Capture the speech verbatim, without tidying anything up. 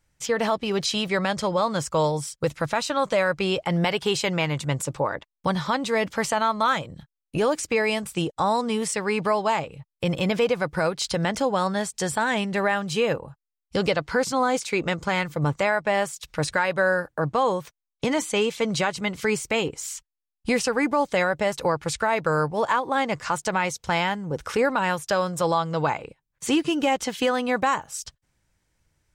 is here to help you achieve your mental wellness goals with professional therapy and medication management support. one hundred percent online. You'll experience the all-new Cerebral Way, an innovative approach to mental wellness designed around you. You'll get a personalized treatment plan from a therapist, prescriber, or both in a safe and judgment-free space. Your Cerebral therapist or prescriber will outline a customized plan with clear milestones along the way, so you can get to feeling your best.